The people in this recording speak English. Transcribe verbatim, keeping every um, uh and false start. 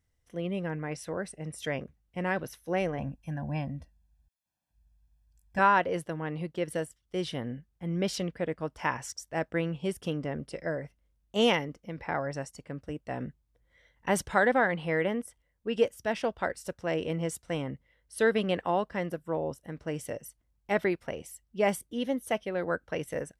leaning on my source and strength, and I was flailing in the wind. God is the one who gives us vision and mission-critical tasks that bring His kingdom to earth and empowers us to complete them. As part of our inheritance, we get special parts to play in His plan, serving in all kinds of roles and places. Every place, yes, even secular workplaces,